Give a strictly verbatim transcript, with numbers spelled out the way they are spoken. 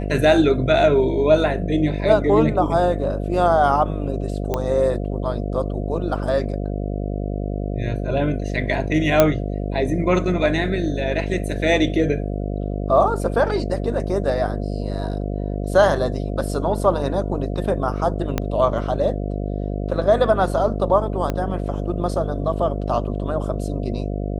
تزلج بقى وولع الدنيا وحاجات فيها جميلة كل كده. حاجة، فيها يا عم ديسكوهات ونايتات وكل حاجة. يا سلام، انت شجعتني قوي. عايزين برضو نبقى نعمل رحلة سفاري كده. اه سفاري ده كده كده يعني آه، سهلة دي، بس نوصل هناك ونتفق مع حد من بتوع الرحلات. في الغالب انا سألت برضه هتعمل في حدود مثلا النفر بتاع تلتمية وخمسين جنيه.